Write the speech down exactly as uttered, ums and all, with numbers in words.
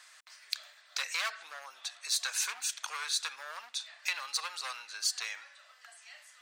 Der Erdmond ist der fünftgrößte Mond in unserem Sonnensystem.